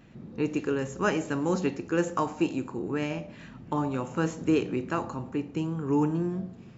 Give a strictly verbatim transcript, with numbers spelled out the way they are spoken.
ridiculous. What is the most ridiculous outfit you could wear on your first date without completing ruining